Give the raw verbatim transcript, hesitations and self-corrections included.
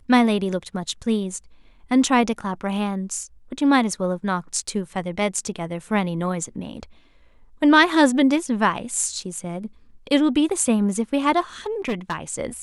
My lady looked much pleased, and tried to clap her hands, but you might as well have knocked two feather beds together for any noise it made. "When my husband is vice," she said, "it will be the same as if we had a hundred vices."